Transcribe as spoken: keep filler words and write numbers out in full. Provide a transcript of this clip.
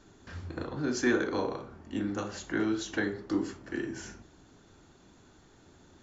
ya I wanted to say like oh industrial strength toothpaste